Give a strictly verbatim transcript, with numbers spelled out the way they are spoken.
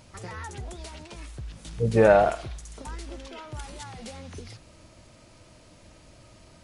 Udah.